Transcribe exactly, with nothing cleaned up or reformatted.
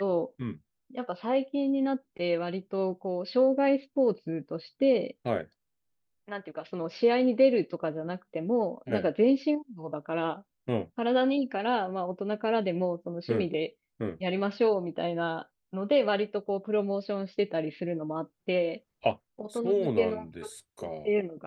ど、うん。やっぱ最近になって割とこう、障害スポーツとして、はい。なんていうか、その試合に出るとかじゃなくても、なんかはい。全身運動だから、うん。体にいいから、まあ大人からでもその趣うん。味でうん。やりましょうみたいなので、割とこうプロモーションしてたりするのもあって、あ、大人そう向けのなんですか。っていうの